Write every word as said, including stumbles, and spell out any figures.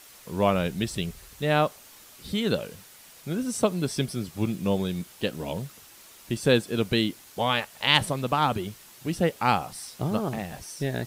Rhino missing. Now, here though, and this is something the Simpsons wouldn't normally get wrong. He says it'll be my ass on the Barbie. We say ass, oh, not ass. Yeah,